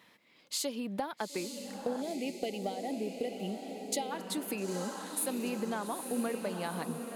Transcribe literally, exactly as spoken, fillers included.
ਸ਼ਹੀਦਾਂ ਅਤੇ ਉਨ੍ਹਾਂ ਦੇ ਪਰਿਵਾਰਾਂ ਦੇ ਪ੍ਰਤੀ ਚਾਰ ਚੁਫੇਰਿਓਂ ਸੰਵੇਦਨਾਵਾਂ ਉਮੜ ਪਈਆਂ ਹਨ।